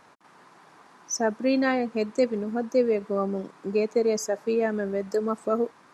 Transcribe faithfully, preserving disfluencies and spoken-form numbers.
ސަބްރީނާއަށް ހެއްދެވި ނުހައްދެވޭ ގޮވަމުން ގޭތެރެއަށް ޞަފިއްޔާމެން ވެއްދުމަށްފަހު